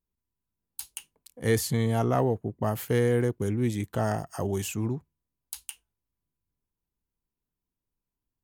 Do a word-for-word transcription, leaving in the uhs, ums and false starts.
Ẹṣin aláwọ̀ pupa fẹ́ẹ́rẹ́ pẹ̀lú èjìká àwọ̀ èsúrú.